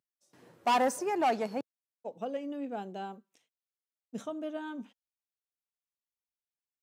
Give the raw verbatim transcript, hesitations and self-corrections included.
بررسی لایحه. خب حالا اینو میبندم. میخوام برم